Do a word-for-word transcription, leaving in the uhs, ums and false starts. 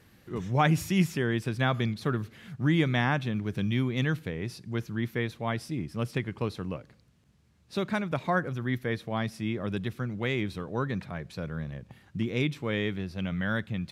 Y C series has now been sort of reimagined with a new interface with Reface Y C. So let's take a closer look. So kind of the heart of the Reface Y C are the different waves or organ types that are in it. The H wave is an American